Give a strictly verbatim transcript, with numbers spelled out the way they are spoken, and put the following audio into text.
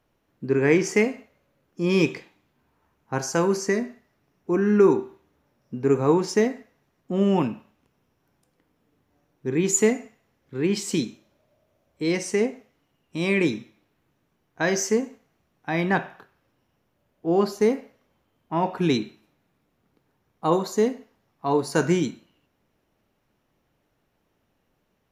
दीर्घई से ईख, हर्षऊ से उल्लू, दीर्घऊ से ऊन, री से ऋषि, ए से एड़ी, ऐ से ऐनक, ओ से औखली, औ से औषधि,